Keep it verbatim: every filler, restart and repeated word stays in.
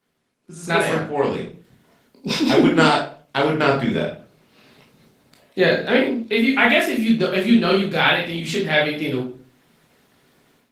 This is not for poorly. I would not. I would not do that. Yeah, I mean, if you, I guess if you if you know you got it, then you shouldn't have anything to